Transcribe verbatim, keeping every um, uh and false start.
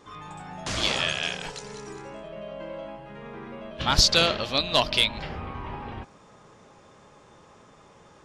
Yeah. Master of unlocking.